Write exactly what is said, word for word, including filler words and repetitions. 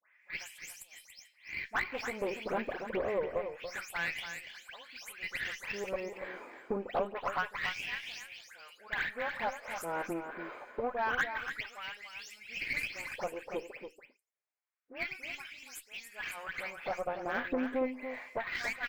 Manche finde ich ganz aktuell, Themen und auch noch oder Wirtschaftsfragen oder Politik. Mir macht es Gänsehaut, wenn ich darüber nachdenke, dass